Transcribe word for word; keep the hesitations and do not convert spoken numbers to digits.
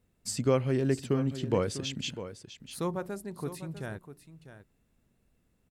سیگارهای الکترونیکی باعثش میشن. صحبت از نیکوتین کرد.